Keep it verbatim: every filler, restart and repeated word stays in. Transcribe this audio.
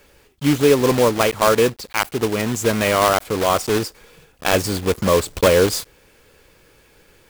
usually a little more lighthearted after the wins than they are after losses, as is with most players.